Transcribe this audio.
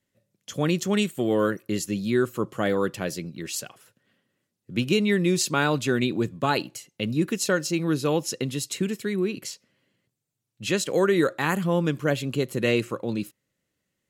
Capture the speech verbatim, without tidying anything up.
twenty twenty-four is the year for prioritizing yourself. Begin your new smile journey with Byte, and you could start seeing results in just two to three weeks. Just order your at-home impression kit today for only